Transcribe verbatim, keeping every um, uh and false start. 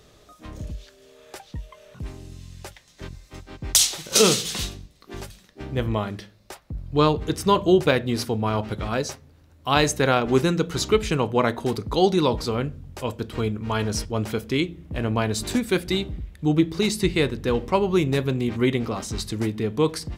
Ugh. Never mind. Well, it's not all bad news for myopic eyes. Eyes that are within the prescription of what I call the Goldilocks zone of between minus one fifty and a minus two fifty will be pleased to hear that they will probably never need reading glasses to read their books